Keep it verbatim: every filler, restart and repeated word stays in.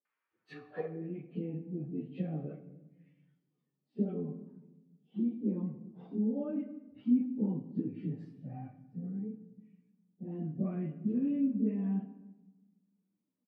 to communicate with each other. So he employed people to his factory, and by doing that,